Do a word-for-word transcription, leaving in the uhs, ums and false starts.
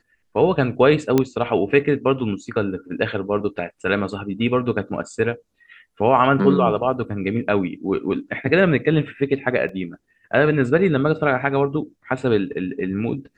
فهو كان كويس قوي الصراحه. وفكره برضو الموسيقى اللي في الاخر برضو بتاعت سلام يا صاحبي دي برضو كانت مؤثره. فهو عمل كله على امم. بعضه كان جميل قوي. واحنا كده بنتكلم في فكره حاجه قديمه. انا بالنسبه لي لما اجي اتفرج على حاجه برضو حسب ال- ال- المود.